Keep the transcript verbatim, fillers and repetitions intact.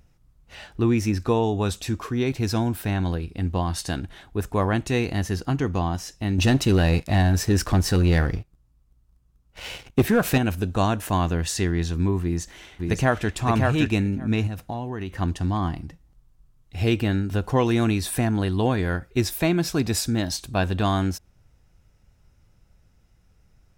Luisi's goal was to create his own family in Boston, with Guarente as his underboss and Gentile as his consigliere. If you're a fan of the Godfather series of movies, the character Tom the character, Hagen character. may have already come to mind. Hagen, the Corleone's family lawyer, is famously dismissed by the Dons